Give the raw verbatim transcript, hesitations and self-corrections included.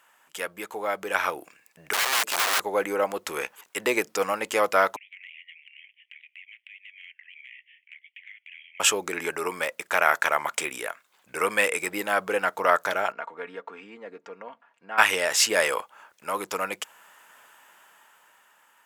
Kĩambia kũgambĩra hau. Ndona kũgariũra mũtwe. Ĩndĩ gĩtono nĩ kĩahotaga macũngĩrĩrio ndũrũme ĩkarakara makĩria. Ndũrũme ĩgĩthiĩ na mbere na kũrakara na kũgeria kũhihinya gĩtono na hĩa ciayo, no gĩtono nĩ